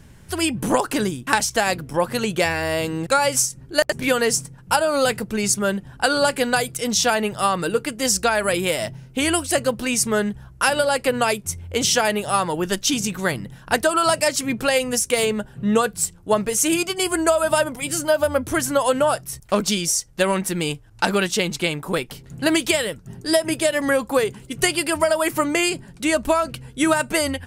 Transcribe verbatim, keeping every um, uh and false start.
Three broccoli. Hashtag broccoli gang. Guys, let's be honest. I don't look like a policeman. I look like a knight in shining armor. Look at this guy right here. He looks like a policeman. I look like a knight in shining armor with a cheesy grin. I don't look like I should be playing this game. Not one bit. See, he didn't even know if I'm a, he doesn't know if I'm a prisoner or not. Oh, jeez. They're on to me. I gotta change game quick. Let me get him. Let me get him real quick. You think you can run away from me? Do you, punk? You have been